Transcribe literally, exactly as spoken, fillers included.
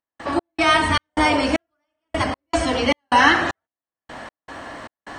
Cumbia, salsa, y me dijeron que esta cumbia sonidera, ¿verdad?